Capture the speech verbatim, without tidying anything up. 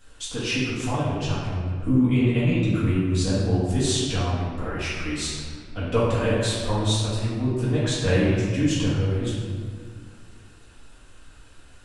that she could find a chaplain who in any degree resembled this charming parish priest, and Doctor X promised that he would the next day introduce to her his